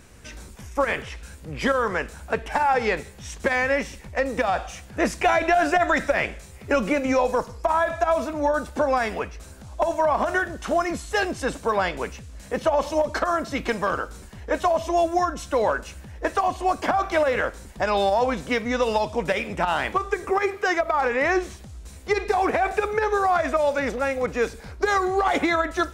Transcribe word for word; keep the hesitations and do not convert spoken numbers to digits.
French, German, Italian, Spanish, and Dutch. This guy does everything. It'll give you over five thousand words per language, over one hundred twenty sentences per language. It's also a currency converter. It's also a word storage. It's also a calculator, and it'll always give you the local date and time. But the great thing about it is, you don't have to memorize all these languages. They're right here at your